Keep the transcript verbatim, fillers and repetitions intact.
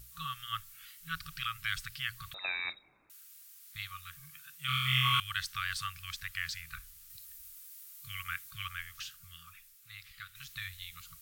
paikkaamaan. Jatkotilanteesta kiekko tulee viivalle ja uudestaan ja Saint Louis tekee siitä kolme yksi maali. Niin, käytännössä tyhjiin, koska